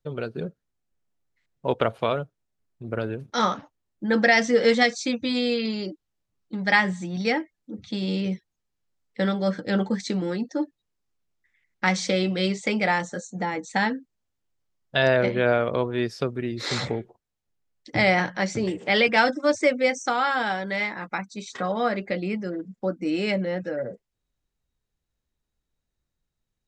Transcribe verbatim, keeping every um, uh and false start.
No Brasil? Ou pra fora? No Brasil? Ó, no Brasil, eu já tive em Brasília, o que eu não, go- eu não curti muito. Achei meio sem graça a cidade, sabe? É, eu É, já ouvi sobre isso um pouco. é, assim, é legal de você ver só, né, a parte histórica ali do poder, né, do,